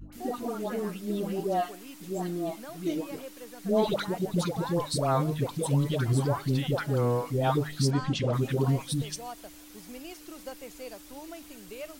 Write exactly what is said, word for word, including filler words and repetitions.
Os ministros da terceira turma entenderam